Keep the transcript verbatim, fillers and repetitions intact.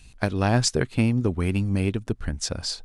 At last there came the waiting maid of the princess.